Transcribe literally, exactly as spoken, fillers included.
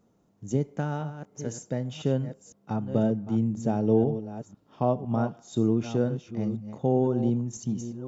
Zeta Suspension Albendazole Hartman's Solution and Colimix